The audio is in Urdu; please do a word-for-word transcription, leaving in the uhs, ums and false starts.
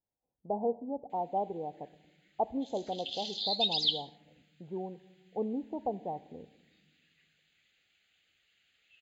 بحیثیت آزاد ریاست اپنی سلطنت کا حصہ بنا لیا۔ جون انیس سو پنچاس میں